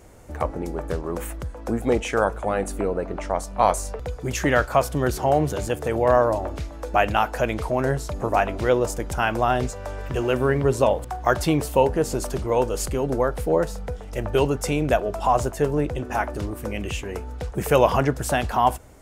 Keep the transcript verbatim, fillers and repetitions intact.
company with their roof. We've made sure our clients feel they can trust us. We treat our customers' homes as if they were our own by not cutting corners, providing realistic timelines, and delivering results. Our team's focus is to grow the skilled workforce and build a team that will positively impact the roofing industry. We feel one hundred percent confident